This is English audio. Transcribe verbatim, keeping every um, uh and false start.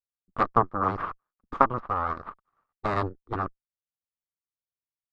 get their voice publicized and, you know,